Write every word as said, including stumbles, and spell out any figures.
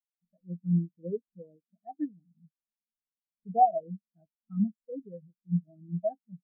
that will bring great joy to everyone. Today, our comic figure has been born in Bethlehem.